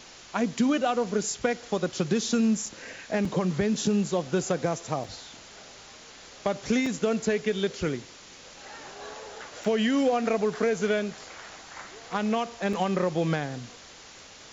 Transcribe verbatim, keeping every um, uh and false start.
I do it out of respect for the traditions and conventions of this august house. But please don't take it literally. For you, Honorable President, are not an honorable man.